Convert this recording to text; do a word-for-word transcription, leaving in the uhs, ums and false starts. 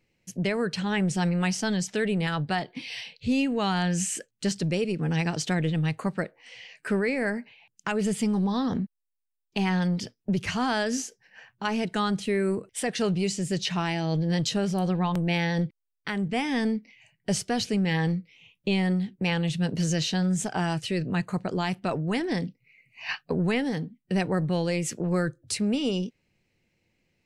There were times, I mean, my son is thirty now, but he was just a baby when I got started in my corporate career. I was a single mom. And because I had gone through sexual abuse as a child and then chose all the wrong men, and then especially men in management positions uh, through my corporate life, but women, women that were bullies were, to me,